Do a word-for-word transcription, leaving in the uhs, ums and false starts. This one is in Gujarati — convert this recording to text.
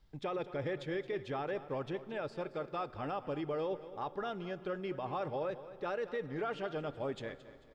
સંચાલક કહે છે કે જ્યારે પ્રોજેક્ટને અસર કરતા ઘણા પરિબળો આપણા નિયંત્રણની બહાર હોય ત્યારે તે નિરાશાજનક હોય છે.